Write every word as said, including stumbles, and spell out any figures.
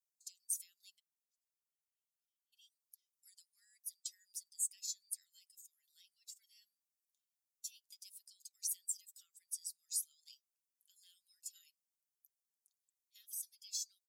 students' family meeting, where the words and terms and discussions are like a foreign language for them. Take the difficult or sensitive conferences more slowly. Allow more time. Have some additional